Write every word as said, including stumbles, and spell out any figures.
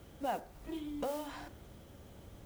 แบบเออ